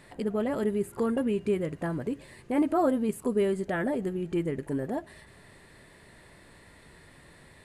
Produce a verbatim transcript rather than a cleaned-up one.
ഇതുപോലെ ഒരു വിസ്ക് കൊണ്ട് ബീറ്റ് ചെയ്തെടുത്താൽ മതി. ഞാനിപ്പോൾ ഒരു വിസ്ക് ഉപയോഗിച്ചിട്ടാണ് ഇത് ബീറ്റ് ചെയ്തെടുക്കുന്നത്.